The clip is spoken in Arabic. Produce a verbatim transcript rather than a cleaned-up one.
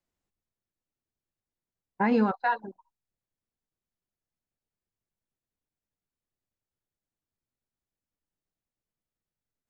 ايوه فعلا.